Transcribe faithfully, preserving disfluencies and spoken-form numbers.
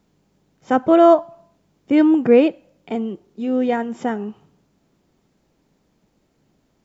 Sapporo Film Grade and Eu Yan Sang